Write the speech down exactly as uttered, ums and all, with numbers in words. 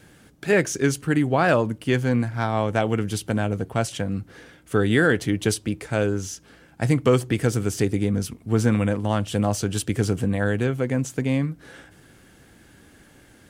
picks is pretty wild, given how that would have just been out of the question for a year or two, just because I think both because of the state the game is, was in when it launched and also just because of the narrative against the game.